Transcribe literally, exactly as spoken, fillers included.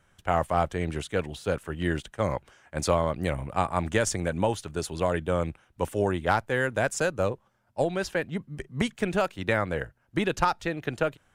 Power Five teams, your schedule's set for years to come. And so, um, you know, I, I'm guessing that most of this was already done before he got there. That said, though, Ole Miss fan, you b- beat Kentucky down there, beat a top ten Kentucky